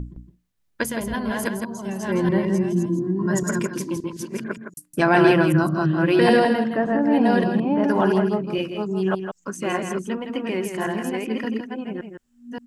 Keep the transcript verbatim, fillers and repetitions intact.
Pues se vendan más, se, se venden más porque pues, ya valieron, ¿no? Honor y pero en el caso de, de Duolingo, que, o sea, simplemente que descargas